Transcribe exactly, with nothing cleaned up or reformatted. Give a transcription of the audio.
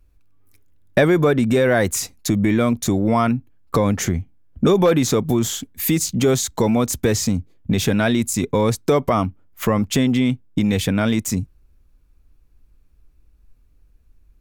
Everybody get right to belong to one country. Nobody suppose fit just comot person nationality or stop am from changing im nationality.